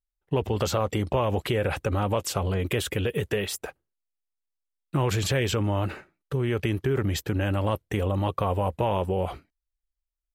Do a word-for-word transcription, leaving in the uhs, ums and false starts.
Lopulta saatiin Paavo kierähtämään vatsalleen keskelle eteistä. Nousin seisomaan, tuijotin tyrmistyneenä lattialla makaavaa Paavoa